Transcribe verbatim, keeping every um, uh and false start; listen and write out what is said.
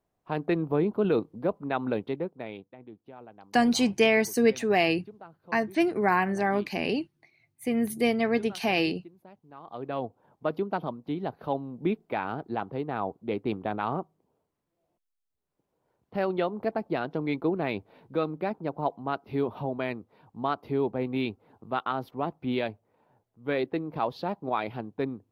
Hành tinh với khối lượng gấp năm lần trái đất này đang được cho là nằm. Don't you dare switch away. I think rhymes are okay, since they never decay. Chính xác nó ở đâu, và chúng ta thậm chí là không biết cả làm thế nào để tìm ra nó. Theo nhóm các tác giả trong nghiên cứu này, gồm các nhà khoa học Matthew Holman, Matthew Bainey và Azrat Pierre, vệ tinh khảo sát ngoại hành tinh